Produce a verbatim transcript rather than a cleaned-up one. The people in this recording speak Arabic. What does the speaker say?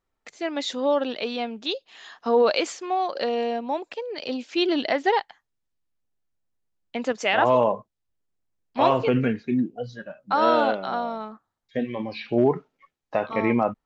كتير مشهور الأيام دي. هو اسمه آه، ممكن الفيل الأزرق. انت بتعرفه؟ اه اه ممكن. فيلم الفيل الازرق ده اه اه فيلم مشهور بتاع اه كريم عبد